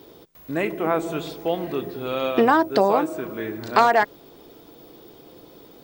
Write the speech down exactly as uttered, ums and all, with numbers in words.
NATO has responded uh, NATO decisively. Uh, har